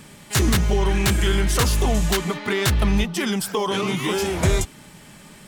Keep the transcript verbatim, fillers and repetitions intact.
Поровну делим все, что угодно, при этом не делим сторону.